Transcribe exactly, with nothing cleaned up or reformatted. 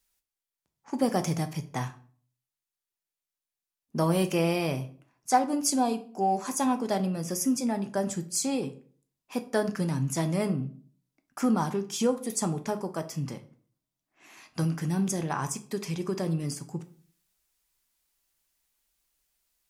후배가 대답했다. 너에게 짧은 치마 입고 화장하고 다니면서 승진하니까 좋지? 했던 그 남자는 그 말을 기억조차 못할 것 같은데 넌 그 남자를 아직도 데리고 다니면서 곱